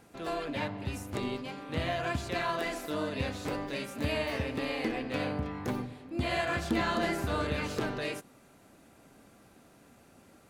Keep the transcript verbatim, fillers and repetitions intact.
Tu nepristynė, nėra škelai su riešutais, nėra, nėra, nėra, nėra škelai su riešutais.